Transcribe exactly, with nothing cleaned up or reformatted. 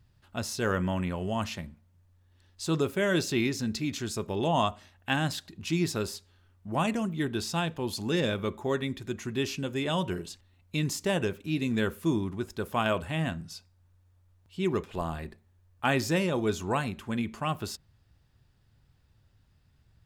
a ceremonial washing. So the Pharisees and teachers of the law asked Jesus, "Why don't your disciples live according to the tradition of the elders, instead of eating their food with defiled hands?" He replied, "Isaiah was right when he prophesied